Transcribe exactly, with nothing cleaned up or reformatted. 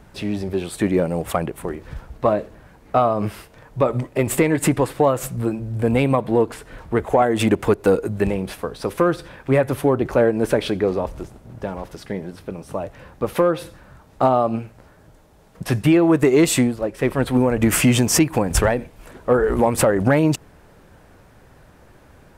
So you're using Visual Studio and it will find it for you. But, um, but in standard C plus plus, the, the name up looks requires you to put the, the names first. So first, we have to forward declare it, and this actually goes off the, down off the screen, it's been on the slide. But first, um, to deal with the issues, like say for instance, we want to do fusion sequence, right? Or, well, I'm sorry, range.